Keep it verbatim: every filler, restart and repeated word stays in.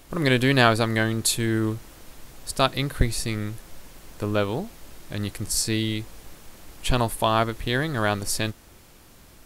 What I'm going to do now is I'm going to start increasing the level, and you can see channel five appearing around the center.